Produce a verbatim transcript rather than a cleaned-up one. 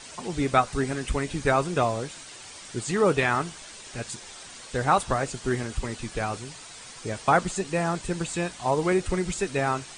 That will be about three hundred twenty-two thousand dollars. With zero down, that's their house price of three hundred twenty-two thousand dollars. We have five percent down, ten percent, all the way to twenty percent down.